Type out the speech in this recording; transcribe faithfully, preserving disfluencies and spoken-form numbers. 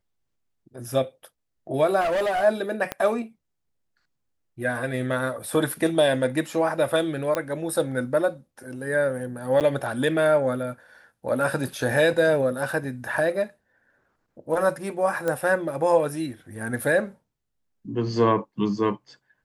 بالظبط. ولا ولا اقل منك قوي. يعني مع سوري في كلمه، ما تجيبش واحده فاهم من ورا جاموسه من البلد اللي هي ولا متعلمه ولا ولا اخدت شهاده ولا اخدت حاجه، ولا تجيب واحده فاهم ابوها وزير يعني فاهم. بالظبط بالظبط.